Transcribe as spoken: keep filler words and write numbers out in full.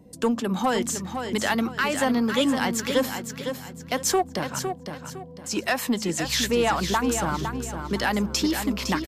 dunklem Holz, mit einem eisernen Ring als Griff. Er zog daran. Sie öffnete sich schwer und langsam, mit einem tiefen Knack.